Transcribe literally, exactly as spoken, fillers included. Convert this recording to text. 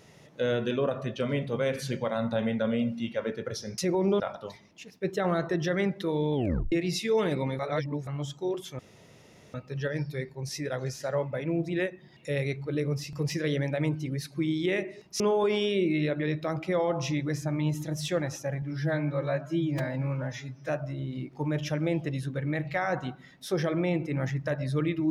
eh, del loro atteggiamento verso i quaranta emendamenti che avete presentato? Secondo me ci aspettiamo un atteggiamento di derisione come la Blu l'anno scorso, un atteggiamento che considera questa roba inutile, eh, che quelle considera gli emendamenti quisquiglie. Noi abbiamo detto anche oggi, questa amministrazione sta riducendo Latina in una città di, commercialmente di supermercati, socialmente in una città di solitudine.